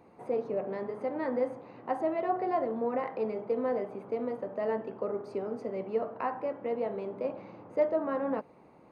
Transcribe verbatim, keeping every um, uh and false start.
Sergio Hernández Hernández aseveró que la demora en el tema del Sistema Estatal Anticorrupción se debió a que previamente se tomaron